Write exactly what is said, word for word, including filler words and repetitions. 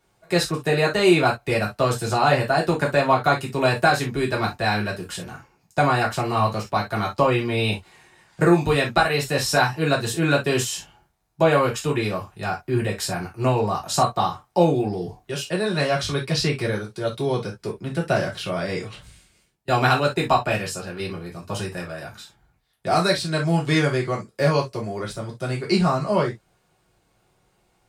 keskustelijat eivät tiedä toistensa aiheita etukäteen, vaan kaikki tulee täysin pyytämättä ja yllätyksenä. Tämän jakson nauhoituspaikkana toimii rumpujen päristessä, yllätys yllätys, Bioworks Studio ja yhdeksän nolla sata Oulu. Jos edellinen jakso oli käsikirjoitettu ja tuotettu, niin tätä jaksoa ei ole. Joo, mehän luettiin paperista sen viime viikon tosi T V-jakso. Ja anteeksi sinne mun viime viikon ehdottomuudesta, mutta niinku ihan oi.